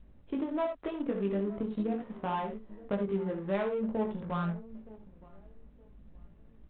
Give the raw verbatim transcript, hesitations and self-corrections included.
He does not think of it as a teaching exercise, but it is a very important one.